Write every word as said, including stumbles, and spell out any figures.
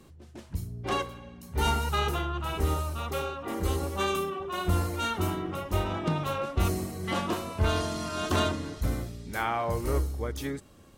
Now look what you